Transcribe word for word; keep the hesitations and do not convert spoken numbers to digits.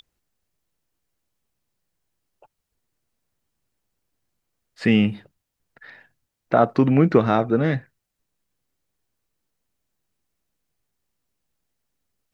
Sim, tá tudo muito rápido, né?